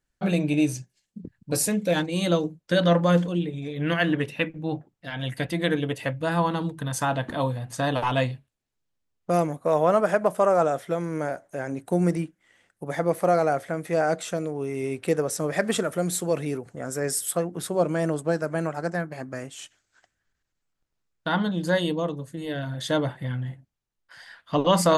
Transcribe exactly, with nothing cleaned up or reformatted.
بالانجليزي. بس انت يعني ايه، لو تقدر بقى تقول لي النوع اللي بتحبه، يعني الكاتيجوري اللي بتحبها، وانا ممكن اساعدك قوي، هتسهل عليا. فاهمك. اه، وانا بحب اتفرج على افلام يعني كوميدي، وبحب اتفرج على افلام فيها اكشن وكده، بس ما بحبش الافلام السوبر هيرو يعني زي سو- سوبر مان وسبايدر مان والحاجات دي ما بحبهاش. تعمل زيي برضه فيها شبه يعني. خلاص.